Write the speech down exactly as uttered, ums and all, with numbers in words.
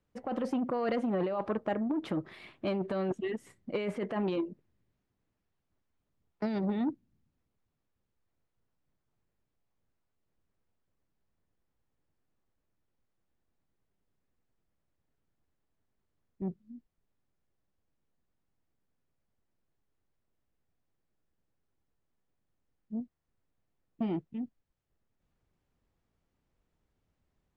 cuatro o cinco horas y no le va a aportar mucho. Entonces, ese también. Ujú. Ujú. Ujú.